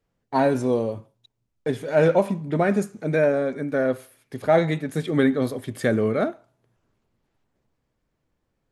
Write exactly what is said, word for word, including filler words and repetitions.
Also, ich, äh, offi- du meintest, in der, in der, die Frage geht jetzt nicht unbedingt um das Offizielle, oder?